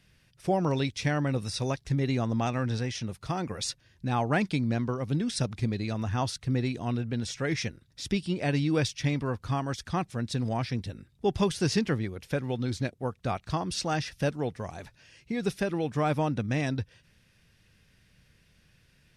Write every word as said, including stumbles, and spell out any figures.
Formerly chairman of the Select Committee on the Modernization of Congress, now ranking member of a new subcommittee on the House Committee on Administration, speaking at a U S Chamber of Commerce conference in Washington. We'll post this interview at federalnewsnetwork.com slash Federal Drive. Hear the Federal Drive on demand